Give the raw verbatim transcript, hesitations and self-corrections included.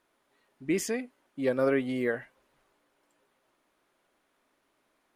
Vice y Another Year.